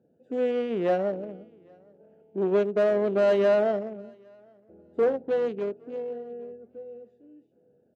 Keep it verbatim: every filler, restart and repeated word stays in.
月呀，闻到那呀，总会有天会实现。